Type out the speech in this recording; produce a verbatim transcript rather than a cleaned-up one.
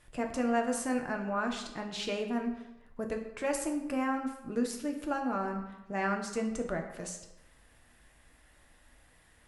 Captain Levison, unwashed, unshaven, with a dressing gown loosely flung on, lounged into breakfast.